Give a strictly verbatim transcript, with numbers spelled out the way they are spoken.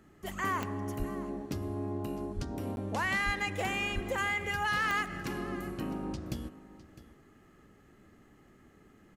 To act. When it came time to act.